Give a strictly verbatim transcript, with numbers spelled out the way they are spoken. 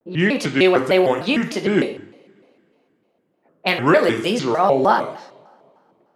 you to do what they want you to do. And really, these are all lies.